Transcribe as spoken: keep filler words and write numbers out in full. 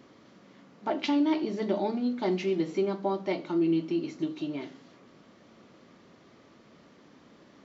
But China isn't the only country the Singapore tech community is looking at.